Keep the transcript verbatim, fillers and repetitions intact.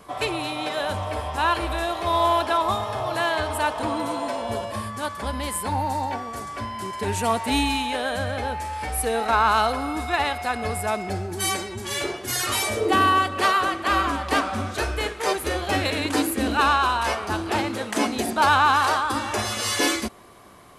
qui arriveront dans leurs atours. Notre maison, toute gentille, sera ouverte à nos amours. Ta, ta, ta, ta, je t'épouserai, tu seras la reine de mon Isbar.